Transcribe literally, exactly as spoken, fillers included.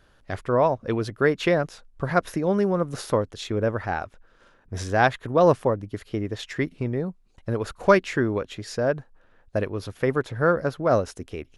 After all, it was a great chance, perhaps the only one of the sort that she would ever have. Missus Ashe could well afford to give Katy this treat, he knew, and it was quite true what she said, that it was a favor to her as well as to Katy.